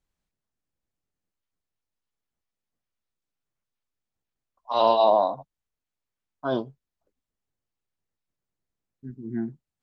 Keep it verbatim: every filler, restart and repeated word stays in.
ああ、はい。うんうんうん。